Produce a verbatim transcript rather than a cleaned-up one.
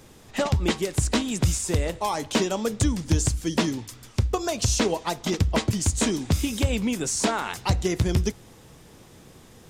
Help me get skeezed, he said. Alright kid, I'ma do this for you, but make sure I get a piece too. He gave me the sign, I gave him the